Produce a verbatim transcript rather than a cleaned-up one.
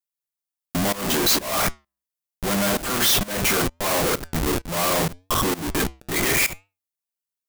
Marge's lie. When I first met your father, with mild, crude,